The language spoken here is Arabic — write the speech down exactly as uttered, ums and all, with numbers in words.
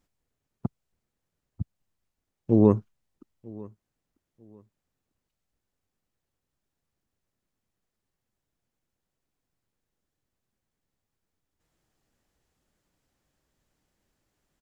هو